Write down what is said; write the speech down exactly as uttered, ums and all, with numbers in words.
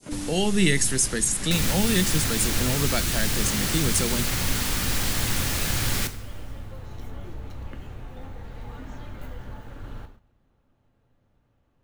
all the extra spaces, clean all the extra spaces and all the back characters in the keyword. So when